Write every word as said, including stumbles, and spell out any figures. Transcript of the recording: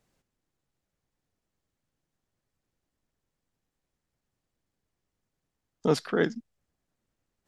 That's crazy.